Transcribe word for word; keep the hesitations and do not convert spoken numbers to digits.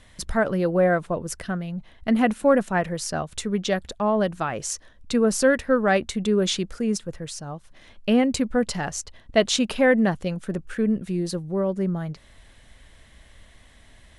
was partly aware of what was coming, and had fortified herself to reject all advice, to assert her right to do as she pleased with herself, and to protest that she cared nothing for the prudent views of worldly mindedness.